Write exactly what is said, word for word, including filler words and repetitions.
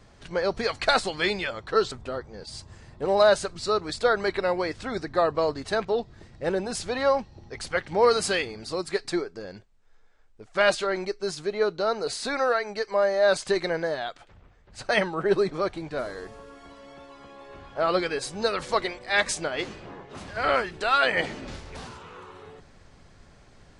to my L P of Castlevania, Curse of Darkness. In the last episode, we started making our way through the Garibaldi Temple, and in this video, expect more of the same, so let's get to it then. The faster I can get this video done, the sooner I can get my ass taking a nap. Because I am really fucking tired. Oh, look at this, another fucking Axe Knight. Oh, die!